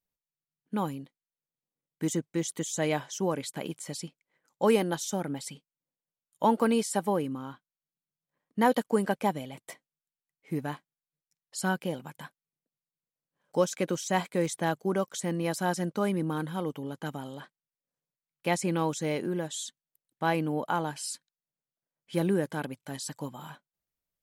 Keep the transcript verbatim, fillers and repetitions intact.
Noin. Pysy pystyssä ja suorista itsesi. Ojenna sormesi. Onko niissä voimaa? Näytä kuinka kävelet. Hyvä. Saa kelvata. Kosketus sähköistää kudoksen ja saa sen toimimaan halutulla tavalla. Käsi nousee ylös, painuu alas ja lyö tarvittaessa kovaa.